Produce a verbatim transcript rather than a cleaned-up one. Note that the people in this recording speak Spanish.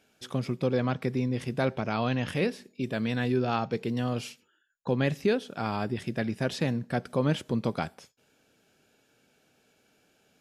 Es consultor de marketing digital para O N Ges y también ayuda a pequeños comercios a digitalizarse en catcommerce punto cat.